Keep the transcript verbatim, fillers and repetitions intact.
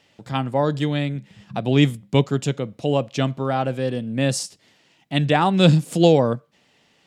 were kind of arguing. I believe Booker took a pull-up jumper out of it and missed. And down the floor,